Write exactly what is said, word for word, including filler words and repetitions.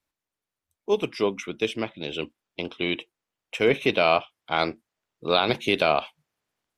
Other drugs with this mechanism include tiriquidar and lanaquidar.